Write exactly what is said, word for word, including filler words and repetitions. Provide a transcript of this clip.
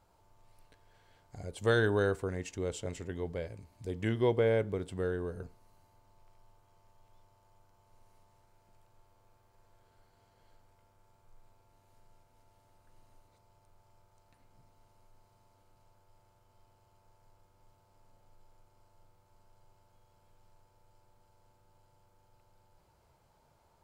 Uh, it's very rare for an H two S sensor to go bad. They do go bad, but it's very rare.